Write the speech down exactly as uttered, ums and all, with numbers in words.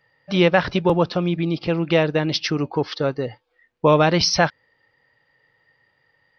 دیه وقتی بابا تو میبینی که رو گردنش چروک افتاده. باورش سخت.